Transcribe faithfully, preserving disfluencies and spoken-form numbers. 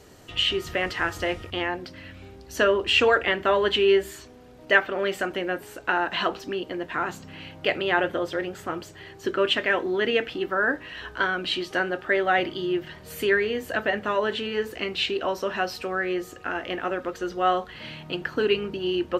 She's fantastic, and so short anthologies, definitely something that's uh, helped me in the past get me out of those reading slumps. So go check out Lydia Peaver. Um, she's done the Praylight Eve series of anthologies, and she also has stories uh, in other books as well, including the book